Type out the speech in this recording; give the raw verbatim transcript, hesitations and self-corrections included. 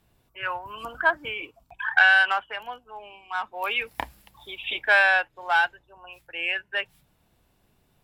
Eu nunca vi. Uh, nós temos um arroio que fica do lado de uma empresa